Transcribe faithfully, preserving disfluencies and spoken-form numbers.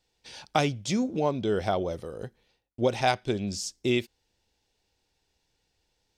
I do wonder, however, what happens if